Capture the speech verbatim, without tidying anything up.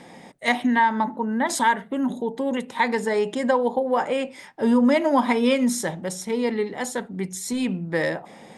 احنا ما كناش عارفين خطورة حاجة زي كده، وهو ايه، يومين وهينسى، بس هي للأسف بتسيب